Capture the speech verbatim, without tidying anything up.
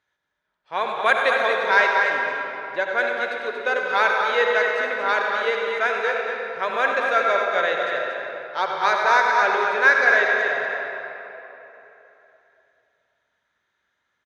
हम बड्ड खौंझाइत छी जखन किछु उत्तर भारतीय दक्षिण भारतीयक संग घमंड सँ गप करैत छथि आ भाषाक आलोचना करैत छथि।